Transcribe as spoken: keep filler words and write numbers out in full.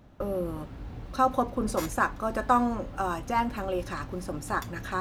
เอ่อเข้าพบคุณสมศักดิ์ก็จะต้องเอ่อแจ้งทางเลขาคุณสมศักดิ์นะคะ